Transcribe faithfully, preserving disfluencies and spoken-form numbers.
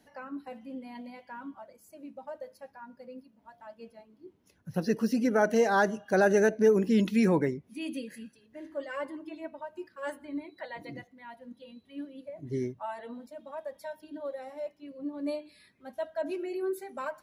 काम, हर दिन नया नया काम, और इससे भी बहुत अच्छा काम करेंगी, बहुत आगे जाएंगी। सबसे खुशी की बात है आज कला जगत में उनकी एंट्री हो गई। जी जी जी जी बिल्कुल, आज उनके लिए बहुत ही खास दिन है। कला जगत में आज उनकी एंट्री हुई है और मुझे बहुत अच्छा फील हो रहा है कि उन्होंने मतलब कभी मेरी उनसे बात